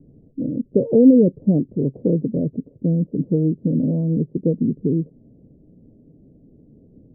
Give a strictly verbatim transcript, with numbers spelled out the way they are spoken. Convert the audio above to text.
The only attempt to record the breath experience until we came along was the W P.